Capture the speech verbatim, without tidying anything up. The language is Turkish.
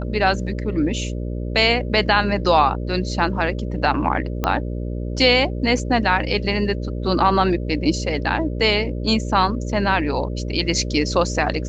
biraz bükülmüş. B. Beden ve doğa, dönüşen, hareket eden varlıklar. C. Nesneler, ellerinde tuttuğun, anlam yüklediğin şeyler. D. İnsan, senaryo, işte ilişki, sosyallik,